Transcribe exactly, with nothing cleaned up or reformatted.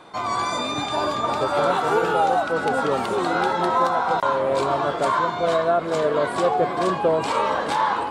Se fueron teniendo dos posesiones. Eh, la anotación puede darle los siete puntos